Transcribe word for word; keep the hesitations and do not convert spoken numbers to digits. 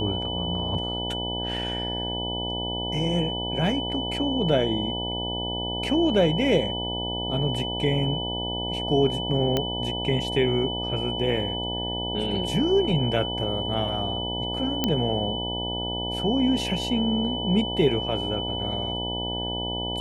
これだからなえー、ライト兄弟兄弟であの実験飛行の実験してるはずで、ちょっとじゅうにんだったらな、いくらんでもそういう写真見てるはずだから、